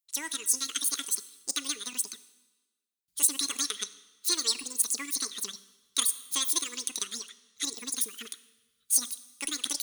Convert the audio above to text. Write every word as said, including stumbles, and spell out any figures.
女王からの信頼の証であるとして、一旦村をなだ下ろしていた。そして迎えた穏やかな春、生命の喜びに満ちた希望の世界が始まる。ただし、それは全ての者にとってではないようだ。春にうごめき出すのは困った。しがつ、国内のカトリック